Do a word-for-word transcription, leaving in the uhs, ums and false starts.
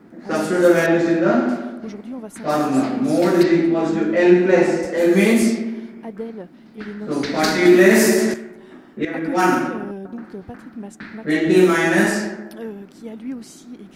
Substitute the values in the formula. Mode is equals to L plus L means so forty plus F one. twenty minus